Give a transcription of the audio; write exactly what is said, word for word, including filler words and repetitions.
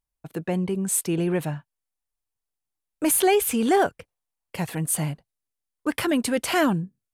of the bending, steely river. "Miss Lacey, look," Catherine said. "We're coming to a town.